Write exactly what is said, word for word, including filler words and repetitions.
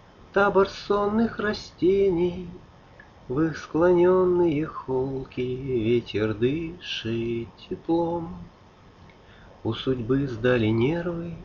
Табор сонных растений, в их склоненные холки ветер дышит теплом. У судьбы сдали нервы,